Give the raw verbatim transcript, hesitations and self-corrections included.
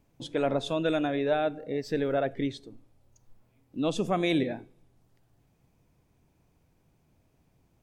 que la razón de la Navidad es celebrar a Cristo, no su familia.